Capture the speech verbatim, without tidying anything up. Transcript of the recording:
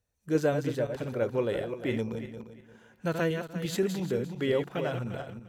गोजाम बिजाब फानग्रा गलाया बेनोमोन, नाथाय बिसोर बुंदों बेयाव फाना होनना।